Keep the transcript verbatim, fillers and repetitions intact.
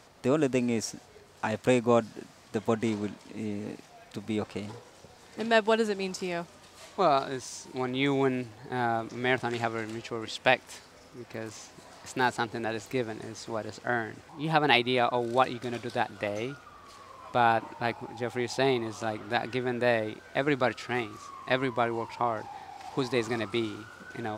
The only thing is, I pray God the body will uh, to be okay. And Meb, what does it mean to you? Well, it's when you win uh, a marathon, you have a mutual respect because it's not something that is given, it's what is earned. You have an idea of what you're going to do that day, but like Jeffrey is saying, is like that given day, everybody trains, everybody works hard. Whose day is going to be, you know,